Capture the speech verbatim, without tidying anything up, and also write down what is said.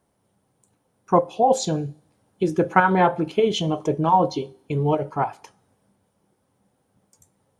Propulsion is the primary application of technology in watercraft.